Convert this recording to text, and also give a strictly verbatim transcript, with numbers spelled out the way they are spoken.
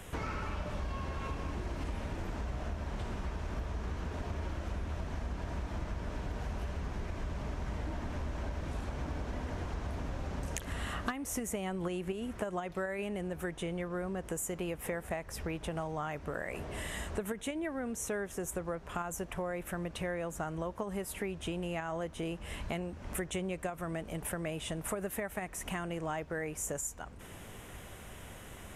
I'm Suzanne Levy, the librarian in the Virginia Room at the City of Fairfax Regional Library. The Virginia Room serves as the repository for materials on local history, genealogy, and Virginia government information for the Fairfax County Library System.